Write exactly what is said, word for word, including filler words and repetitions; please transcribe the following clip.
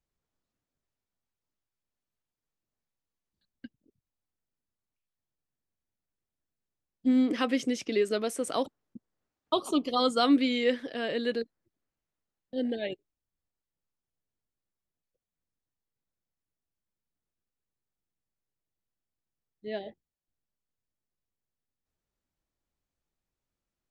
Hm, habe ich nicht gelesen, aber ist das auch, auch so grausam wie äh, A Little? Äh, nein. Ja.